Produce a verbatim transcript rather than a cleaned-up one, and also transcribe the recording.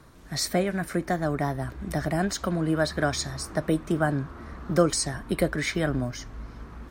Es feia una fruita daurada, de grans com olives grosses, de pell tibant, dolça i que cruixia al mos.